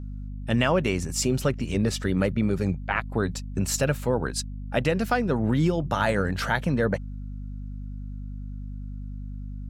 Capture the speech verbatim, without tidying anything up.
And nowadays, it seems like the industry might be moving backwards instead of forwards, identifying the real buyer and tracking their behavior.